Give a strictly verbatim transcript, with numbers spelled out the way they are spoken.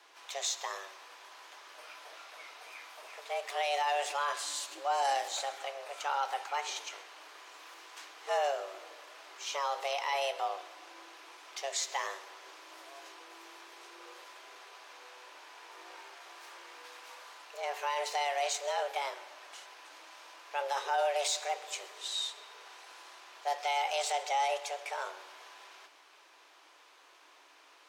Just stand. Particularly those last words of them, which are the question. Who shall be able to stand? Dear friends, there is no doubt from the Holy Scriptures that there is a day to come